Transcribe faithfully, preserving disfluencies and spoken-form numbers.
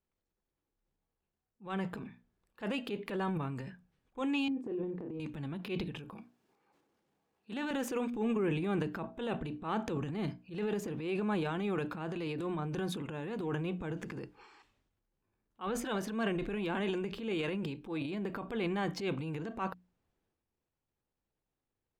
வணக்கம். கதை கேட்கலாம் வாங்க. பொன்னியின் செல்வன் கதையை இப்போ நம்ம கேட்டுக்கிட்டு இருக்கோம். இளவரசரும் பூங்குழலியும் அந்த கப்பலை அப்படி பார்த்த உடனே இளவரசர் வேகமாக யானையோட காதில் ஏதோ மந்திரம் சொல்கிறாரு. அது உடனே படுத்துக்குது. அவசர அவசரமாக ரெண்டு பேரும் யானையிலேருந்து கீழே இறங்கி போய் அந்த கப்பல் என்னாச்சு அப்படிங்கிறத பார்க்க